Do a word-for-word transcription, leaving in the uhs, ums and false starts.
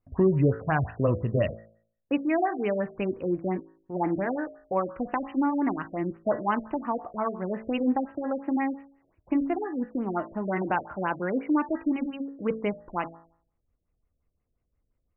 Prove your cash flow today. If you're a real estate agent, lender, or professional in Athens that wants to help our real estate investor listeners, consider reaching out to learn about collaboration opportunities with this podcast.